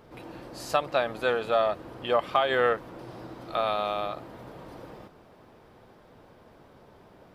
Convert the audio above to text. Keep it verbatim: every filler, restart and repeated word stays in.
Sometimes there is a your higher uh,